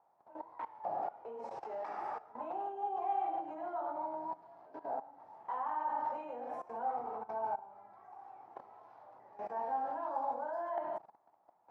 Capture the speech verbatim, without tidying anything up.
It's just me and you. I feel so lost, 'cause I don't know what